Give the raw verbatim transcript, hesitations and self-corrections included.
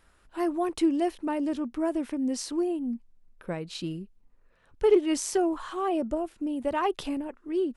"I want to lift my little brother from the swing," cried she, "but it is so high above me that I cannot reach."